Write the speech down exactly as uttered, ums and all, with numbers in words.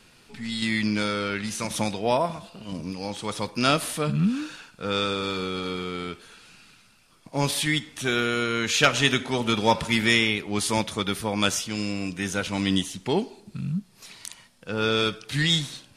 puis une euh, licence en droit en, en soixante-neuf. Mmh. Euh, ensuite, euh, chargé de cours de droit privé au centre de formation des agents municipaux. Mmh. Euh, puis